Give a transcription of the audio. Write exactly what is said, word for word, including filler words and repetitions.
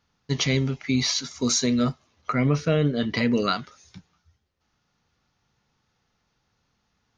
The chamberpiece for singer, gramophone and table lamp.